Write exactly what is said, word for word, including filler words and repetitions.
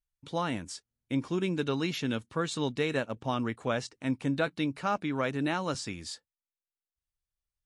compliance, including the deletion of personal data upon request and conducting copyright analyses.